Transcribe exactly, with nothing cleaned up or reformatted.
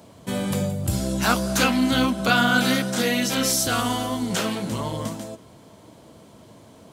How come nobody plays the song no more?